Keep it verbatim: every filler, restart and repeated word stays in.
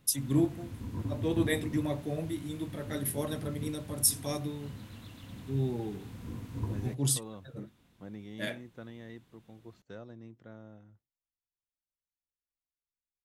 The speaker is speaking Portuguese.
esse grupo tá todo dentro de uma Kombi indo para Califórnia para a menina participar do, do, do concurso. É Mas ninguém é. tá nem aí pro concurso dela e nem pra...